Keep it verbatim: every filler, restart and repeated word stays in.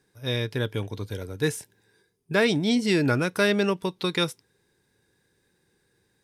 えー、テラピョンこと寺田です。だいにじゅうななかいめのポッドキャスト